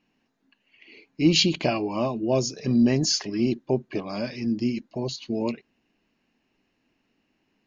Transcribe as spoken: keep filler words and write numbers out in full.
Ishikawa was immensely popular in the post-war era.